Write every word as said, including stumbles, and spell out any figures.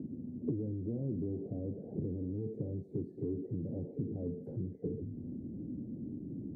When war broke out, they had no chance to escape from the occupied country.